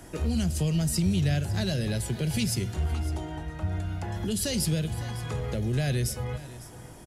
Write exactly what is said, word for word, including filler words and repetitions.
una forma similar a la de la superficie. Los icebergs tabulares